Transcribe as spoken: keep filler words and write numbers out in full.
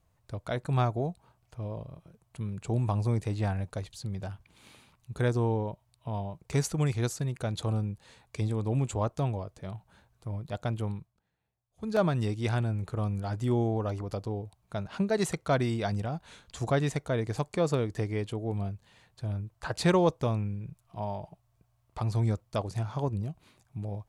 더 깔끔하고 더 좀 좋은 방송이 되지 않을까 싶습니다. 그래도 어, 게스트분이 계셨으니까 저는 개인적으로 너무 좋았던 것 같아요. 또 약간 좀 혼자만 얘기하는 그런 라디오라기보다도 약간 한 가지 색깔이 아니라 두 가지 색깔이 이렇게 섞여서 되게 조금은 저는 다채로웠던 어, 방송이었다고 생각하거든요. 뭐